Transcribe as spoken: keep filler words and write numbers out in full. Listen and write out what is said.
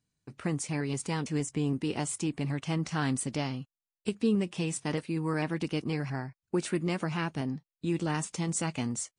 Prince Harry is down to his being B S deep in her ten times a day. It being the case that if you were ever to get near her, which would never happen, you'd last ten seconds.